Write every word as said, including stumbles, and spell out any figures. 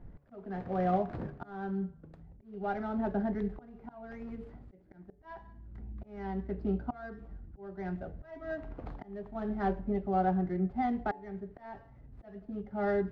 coconut oil. Um, the watermelon has one hundred twenty calories, six grams of fat, and fifteen carbs, four grams of fiber. And this one has the pina colada one hundred ten, five grams of fat, seventeen carbs,